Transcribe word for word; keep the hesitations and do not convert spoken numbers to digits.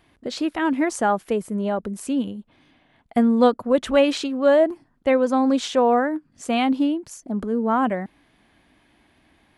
but she found herself facing the open sea, and look which way she would, there was only shore, sand heaps, and blue water.